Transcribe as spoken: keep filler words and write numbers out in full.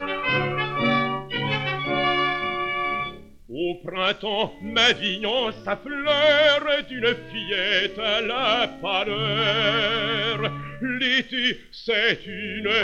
Au printemps, Mavignon, sa fleur d'une fillette à la pâleur. L'été, c'est une